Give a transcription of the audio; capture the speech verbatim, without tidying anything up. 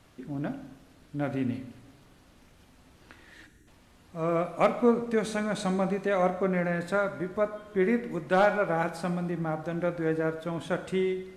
हुन नदिने। अर्को त्योसँग सम्बन्धित अर्को निर्णय छ विपद पीडित उद्धार र राहत सम्बन्धी मापदण्ड दुई हजार चौसठी